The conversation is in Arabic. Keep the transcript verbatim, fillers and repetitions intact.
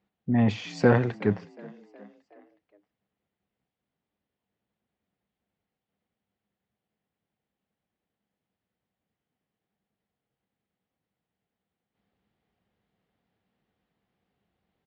ماشي، سهل كده.